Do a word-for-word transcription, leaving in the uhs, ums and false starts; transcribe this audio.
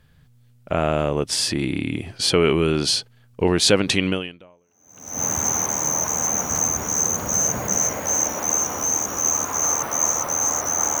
Uh, let's see. So it was over seventeen million dollars.